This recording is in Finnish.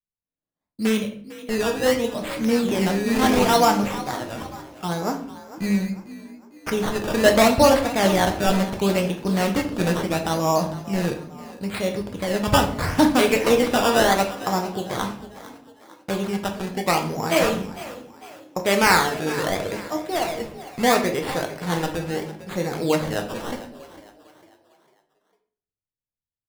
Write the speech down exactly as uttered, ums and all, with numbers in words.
Niin, joo, kyllä niin, niin, mä, mä oon niin avannut sitä. Aivan. Mm. Siis kyllä teidän puolesta käy järkyä, mutta kuitenkin kun ne on tutkinut sitä taloa, niin miksei tutkita joka paikkaa? Eikö, eikö sitä ovea avannut kukaan? Eikö siis kattonut kukaan mua? Ei. Okei, mä oon kyllä ei. Okei. Morbidissä hän puhuu siinä uudessa jotain.